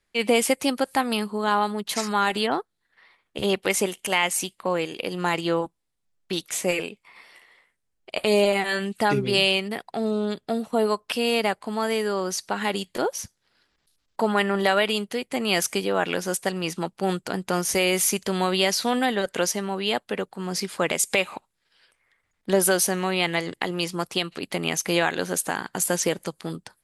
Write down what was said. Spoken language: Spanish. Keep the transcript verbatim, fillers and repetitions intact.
Y de ese tiempo también jugaba mucho Mario, eh, pues el clásico, el, el Mario Pixel. Em, Sí. También un, un juego que era como de dos pajaritos, como en un laberinto y tenías que llevarlos hasta el mismo punto. Entonces, si tú movías uno, el otro se movía, pero como si fuera espejo. Los dos se movían al, al mismo tiempo y tenías que llevarlos hasta, hasta cierto punto.